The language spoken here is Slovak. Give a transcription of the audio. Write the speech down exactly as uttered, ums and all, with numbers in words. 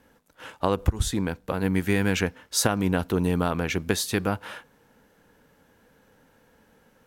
Ale prosíme, Pane, my vieme, že sami na to nemáme, že bez Teba